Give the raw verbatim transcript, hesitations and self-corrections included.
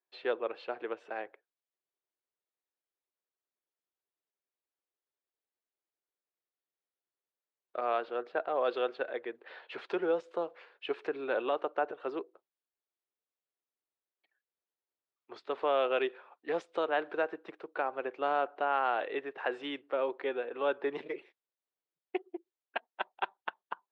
يالّا رشّح لي بس حاجة. آه، أشغال شقة وأشغال شقة جدًا. شُفت له يا اسطى شُفت ال اللقطة بتاعة الخازوق؟ مصطفى غريب، يا اسطى العيال بتاعة التيك توك عملت لها بتاع edit حزين بقى وكده، اللي هو الدنيا